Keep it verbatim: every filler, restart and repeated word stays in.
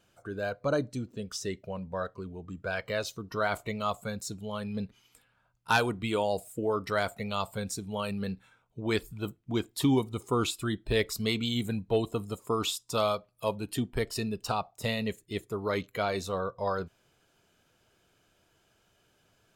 after that, but I do think Saquon Barkley will be back. As for drafting offensive linemen, I would be all for drafting offensive linemen with the with two of the first three picks, maybe even both of the first uh, of the two picks in the top ten if if the right guys are are